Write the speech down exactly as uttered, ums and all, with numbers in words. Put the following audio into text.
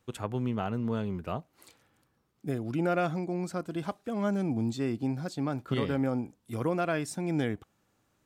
또 잡음이 많은 모양입니다. 네, 우리나라 항공사들이 합병하는 문제이긴 하지만 그러려면 예. 여러 나라의 승인을